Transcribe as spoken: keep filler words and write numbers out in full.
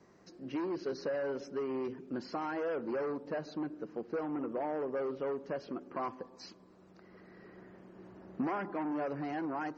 Jesus as the Messiah of the Old Testament, the fulfillment of all of those Old Testament prophets. Mark, on the other hand, writes